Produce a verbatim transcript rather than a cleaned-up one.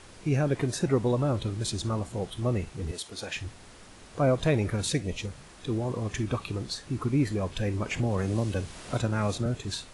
He had a considerable amount of Missus Malithorpe's money in his possession. By obtaining her signature to one or two documents he could easily obtain much more in London at an hour's notice.